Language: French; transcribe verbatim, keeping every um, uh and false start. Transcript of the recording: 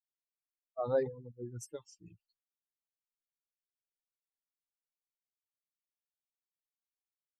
Pareil, hein, Madagascar, c'est